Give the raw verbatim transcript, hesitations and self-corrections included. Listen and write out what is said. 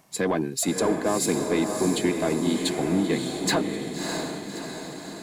社運人士周家成被判處第二重刑七年。